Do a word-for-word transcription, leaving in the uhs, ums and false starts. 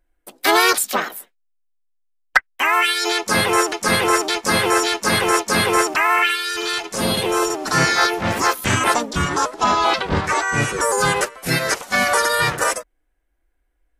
Extras.